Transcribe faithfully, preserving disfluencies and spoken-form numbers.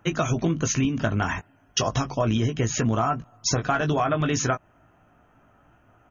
का हुक्म तस्लीम करना है। चौथा कौल यह है कि इससे मुराद सरकार दो आलम अलैहिस्सलाम